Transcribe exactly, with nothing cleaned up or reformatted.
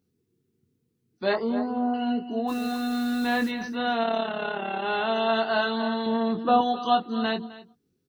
فإن كن نساء فوق اثنتين